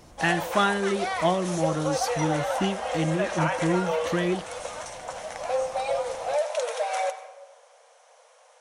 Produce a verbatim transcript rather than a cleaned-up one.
And finally, all models will receive a new improved trail